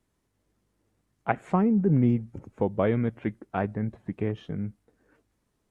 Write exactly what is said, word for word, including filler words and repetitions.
I find the need for biometric identification